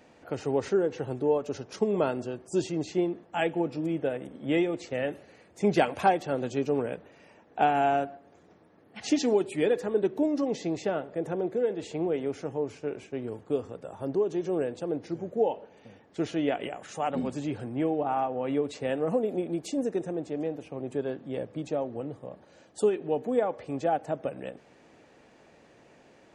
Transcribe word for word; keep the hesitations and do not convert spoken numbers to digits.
可是我是认识很多就是充满着自信心、爱国主义的，也有钱、挺讲排场的这种人。呃，其实我觉得他们的公众形象跟他们个人的行为有时候是是有隔阂的。很多这种人，他们只不过就是要要刷的我自己很牛啊，我有钱。然后你你你亲自跟他们见面的时候，你觉得也比较温和。所以我不要评价他本人。